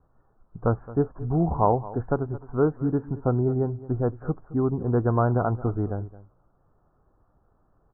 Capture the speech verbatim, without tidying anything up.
Das Stift Buchau gestattete zwölf jüdischen Familien, sich als Schutzjuden in der Gemeinde anzusiedeln.